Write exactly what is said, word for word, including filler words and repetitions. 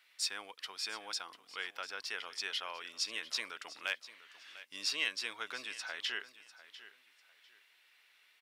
先我首先我想为大家介绍介绍隐形眼镜的种类。隐形眼镜会根据材质。